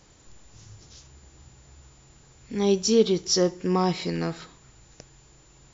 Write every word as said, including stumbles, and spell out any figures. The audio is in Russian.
найди рецепт маффинов